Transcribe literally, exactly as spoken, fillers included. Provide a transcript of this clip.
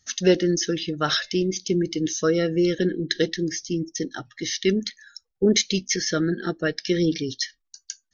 Oft werden solche Wachdienste mit den Feuerwehren und Rettungsdiensten abgestimmt und die Zusammenarbeit geregelt.